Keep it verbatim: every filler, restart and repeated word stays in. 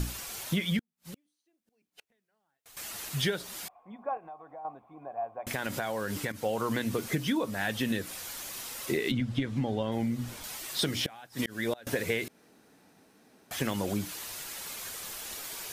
You, you, you simply cannot just... You've got another guy on the team that has that kind of power in Kemp Alderman, but could you imagine if you give Malone some shots and you realize that, hey, on the week?